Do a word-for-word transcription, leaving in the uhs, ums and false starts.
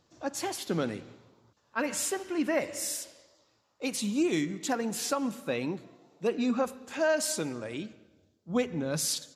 A testimony. And it's simply this. It's you telling something that you have personally witnessed